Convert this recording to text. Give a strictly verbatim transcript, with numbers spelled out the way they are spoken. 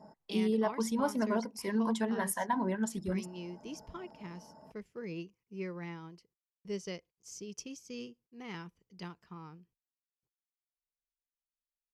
And Y la our pusimos y me acuerdo sponsors que pusieron un help colchón en la us sala, movieron los to sillones. bring you these podcasts for free year-round. Visit c t c math dot com.